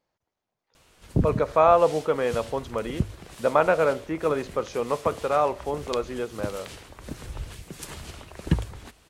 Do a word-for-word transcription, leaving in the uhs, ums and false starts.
Pel que fa a l'abocament a fons marí, demana garantir que la dispersió no afectarà el fons de les Illes Medes.